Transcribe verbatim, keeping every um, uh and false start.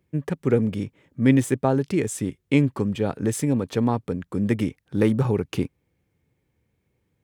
ꯑꯅꯟꯊꯄꯨꯔꯝꯒꯤ municipality ꯑꯁꯤ ꯏꯪ ꯀꯨꯝꯖꯥ ꯂꯤꯁꯤꯡ ꯑꯃ ꯆꯃꯥꯄꯟ ꯀꯨꯟꯗꯒꯤ ꯂꯩꯕ ꯍꯧꯔꯛꯈꯤ꯫